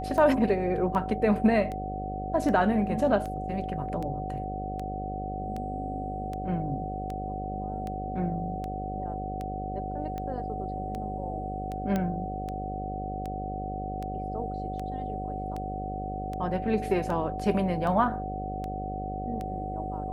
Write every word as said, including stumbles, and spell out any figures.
시사회로 봤기 때문에 사실 나는 괜찮았어. 재밌게 봤던 것 같아. 음, 그렇구만. 음, 그냥 넷플릭스에서도 재밌는 거 음. 있어? 혹시 추천해줄 거 있어? 어, 넷플릭스에서 재밌는 영화?